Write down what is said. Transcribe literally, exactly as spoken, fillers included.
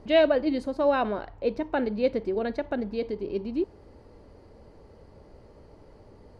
joyoɓal ɗiɗi so sowama e capanɗe jeetati wona capanɗe jeetati e ɗiɗi